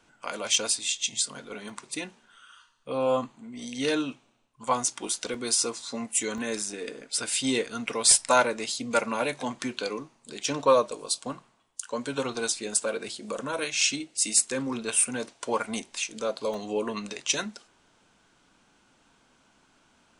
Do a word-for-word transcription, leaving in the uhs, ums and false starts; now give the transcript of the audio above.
hai la șase și cinci să mai dormim puțin. El, v-am spus, trebuie să funcționeze, să fie într-o stare de hibernare, computerul. Deci, încă o dată vă spun, computerul trebuie să fie în stare de hibernare și sistemul de sunet pornit și dat la un volum decent.